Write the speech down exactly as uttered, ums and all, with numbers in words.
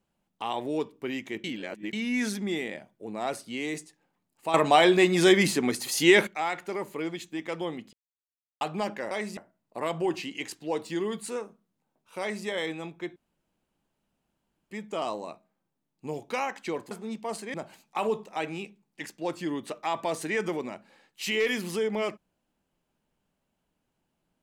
А вот при капитализме у нас есть формальная независимость всех акторов рыночной экономики. Однако рабочий эксплуатируется хозяином капитала. Но как, черт возьми, непосредственно? А вот они эксплуатируются опосредованно через взаимоотношения